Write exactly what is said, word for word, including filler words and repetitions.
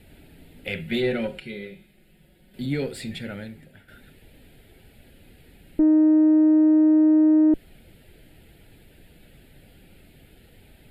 È vero che io sinceramente...